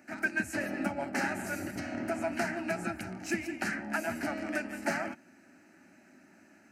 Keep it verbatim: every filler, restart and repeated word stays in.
Business in, now I'm blasting, cause I'm known as a G, and I'm coming from